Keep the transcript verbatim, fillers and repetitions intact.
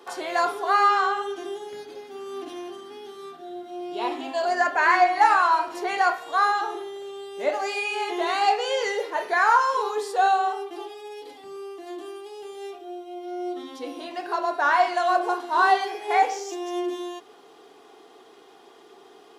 起了风，jeg hinner bejler til og fra. Henry David, han gør så. Til hende kommer bejlere på høj hest.